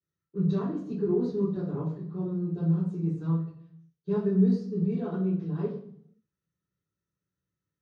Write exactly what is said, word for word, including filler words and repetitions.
Und dann ist die Großmutter draufgekommen, dann hat sie gesagt: „Ja, wir müssten wieder an den gleich“